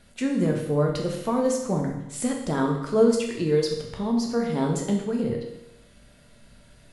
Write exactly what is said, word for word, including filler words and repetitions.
Drew therefore to the farthest corner, sat down, closed her ears with the palms of her hands, and waited.